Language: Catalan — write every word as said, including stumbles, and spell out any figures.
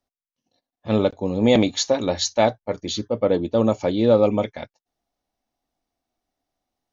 En l'economia mixta, l'Estat participa per evitar una fallida del mercat.